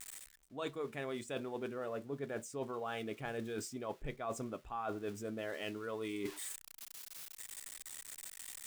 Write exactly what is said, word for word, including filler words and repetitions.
like what kind of what you said in a little bit earlier, like look at that silver line to kind of just, you know, pick out some of the positives in there and really